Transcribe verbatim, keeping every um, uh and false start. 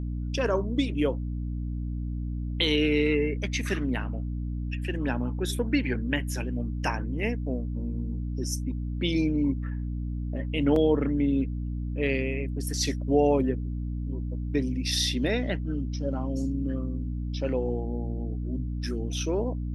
c'era un bivio e, e ci fermiamo. Ci fermiamo in questo bivio in mezzo alle montagne con questi pini eh, enormi, eh, queste sequoie bellissime, e c'era un cielo uggioso